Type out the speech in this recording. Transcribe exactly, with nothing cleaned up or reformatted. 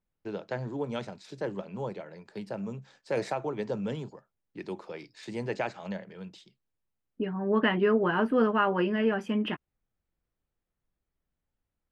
是的，但是如果你要想吃再软糯一点的，你可以再焖，在砂锅里面再焖一会儿，也都可以，时间再加长点也没问题。行，我感觉我要做的话，我应该要先炸。